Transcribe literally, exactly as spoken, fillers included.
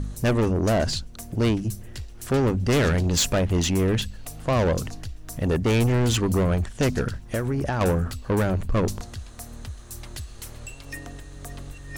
Nevertheless, Lee, full of daring despite his years, followed, and the dangers were growing thicker every hour around Pope.